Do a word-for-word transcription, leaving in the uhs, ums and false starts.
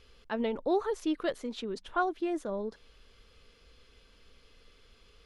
I've known all her secrets since she was twelve years old.